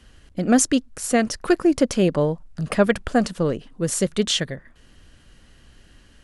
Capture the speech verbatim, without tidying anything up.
It must be sent quickly to table and covered plentifully with sifted sugar.